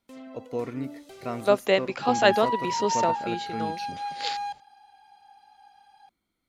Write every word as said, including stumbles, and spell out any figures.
Opornik, tranzystor, Love them because I don't want to be so selfish, you know.